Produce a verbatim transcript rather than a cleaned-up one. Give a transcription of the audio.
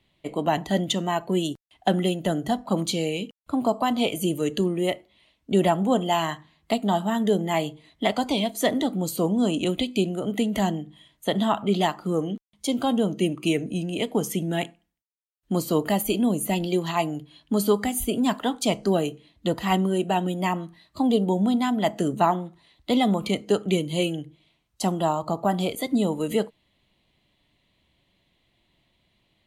của bản thân cho ma quỷ, âm linh tầng thấp khống chế, không có quan hệ gì với tu luyện. Điều đáng buồn là cách nói hoang đường này lại có thể hấp dẫn được một số người yêu thích tín ngưỡng tinh thần, dẫn họ đi lạc hướng trên con đường tìm kiếm ý nghĩa của sinh mệnh. Một số ca sĩ nổi danh lưu hành, một số ca sĩ nhạc rock trẻ tuổi được hai mươi ba mươi năm, không đến bốn mươi năm là tử vong. Đây là một hiện tượng điển hình, trong đó có quan hệ rất nhiều với việc